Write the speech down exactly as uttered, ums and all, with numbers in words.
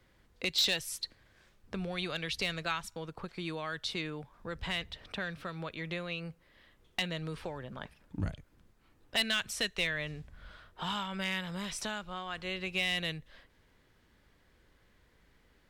It's just the more you understand the gospel, the quicker you are to repent, turn from what you're doing, and then move forward in life. Right. And not sit there and, oh man, I messed up. Oh, I did it again. And